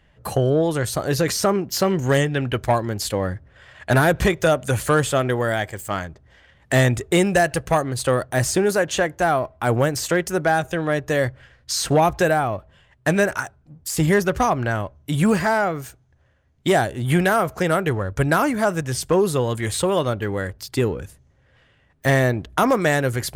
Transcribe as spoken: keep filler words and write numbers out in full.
Kohl's or something. It's like some some random department store. And I picked up the first underwear I could find. And in that department store, as soon as I checked out, I went straight to the bathroom right there, swapped it out. And then, I see, here's the problem now. You have, yeah, you now have clean underwear, but now you have the disposal of your soiled underwear to deal with. And I'm a man of expensive